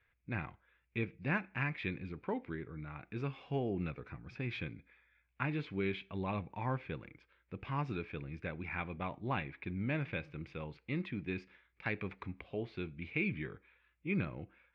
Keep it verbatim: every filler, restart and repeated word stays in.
Now, if that action is appropriate or not is a whole nother conversation. I just wish a lot of our feelings, the positive feelings that we have about life, can manifest themselves into this type of compulsive behavior. You know,